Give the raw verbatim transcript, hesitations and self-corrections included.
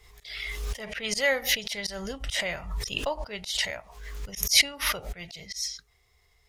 The preserve features a loop trail, the Oak Ridge Trail, with two footbridges.